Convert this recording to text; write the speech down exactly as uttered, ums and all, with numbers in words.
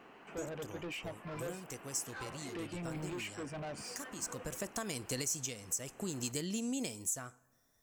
Purtroppo, durante questo periodo di pandemia, capisco perfettamente l'esigenza e quindi dell'imminenza